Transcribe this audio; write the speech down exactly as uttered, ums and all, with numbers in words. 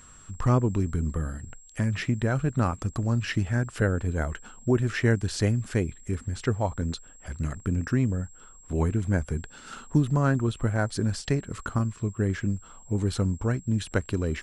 had probably been burned, and she doubted not that the ones she had ferreted out would have shared the same fate if Mister Hawkins had not been a dreamer, void of method, whose mind was perhaps in a state of conflagration over some bright new speculation